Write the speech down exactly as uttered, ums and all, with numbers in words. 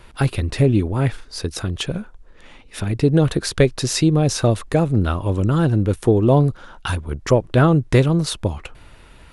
"I can tell you, wife," said Sancho, "if I did not expect to see myself governor of an island before long, I would drop down dead on the spot."